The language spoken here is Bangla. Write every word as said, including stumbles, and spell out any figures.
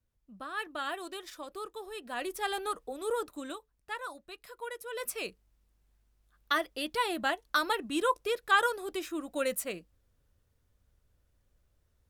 বারবার ওদের সতর্ক হয়ে গাড়ি চালানোর অনুরোধগুলো তারা উপেক্ষা করে চলেছে, আর এটা এবার আমার বিরক্তির কারণ হতে শুরু করেছে।